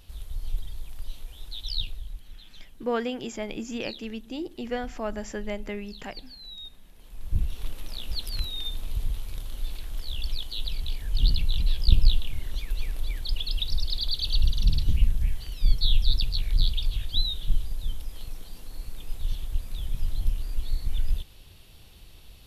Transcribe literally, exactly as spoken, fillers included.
Bowling is an easy activity, even for the sedentary type.